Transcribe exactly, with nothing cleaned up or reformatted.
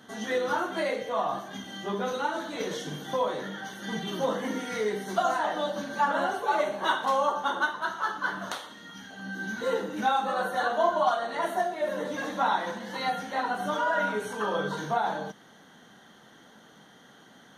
Joelho lá no peito, ó. Jogando lá no queixo. Foi. Foi isso. Só soltou tudo cara Não, Marcela, vambora. Nessa mesa que a gente vai. A gente tem essa encarnação pra isso hoje. Vai.